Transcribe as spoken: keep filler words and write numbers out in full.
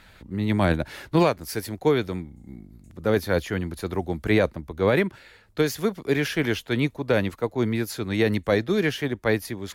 минимально. Ну ладно, с этим ковидом давайте о чем-нибудь о другом приятном поговорим. То есть вы решили, что никуда, ни в какую медицину я не пойду, и решили пойти в